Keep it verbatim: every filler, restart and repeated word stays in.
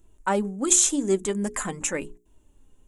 I wish he lived in the country.